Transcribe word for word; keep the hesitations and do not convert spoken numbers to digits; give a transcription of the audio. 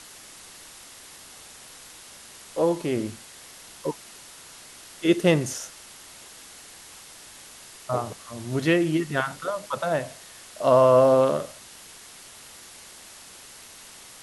Okay. ओ, Athens. हाँ हाँ, मुझे ये ध्यान था, पता है। अ,